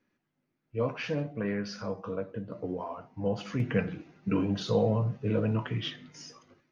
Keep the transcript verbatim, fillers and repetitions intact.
Yorkshire players have collected the award most frequently, doing so on eleven occasions.